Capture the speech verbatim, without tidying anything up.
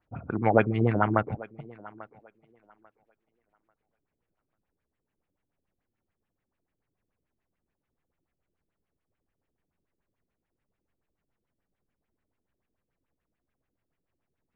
المغنيين عامة.